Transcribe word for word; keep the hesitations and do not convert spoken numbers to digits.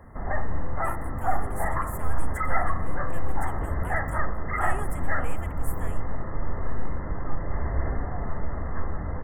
నాకు కావలసినవి సాధించుకోవడంలో ప్రపంచంలో అర్థం, ప్రయోజనం లేవనిపిస్తాయి.